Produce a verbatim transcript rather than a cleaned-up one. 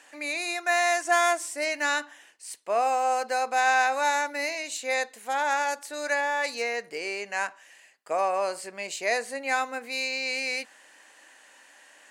Mime za syna, spodobała mi się twa córa jedyna, kozmy się z nią widz.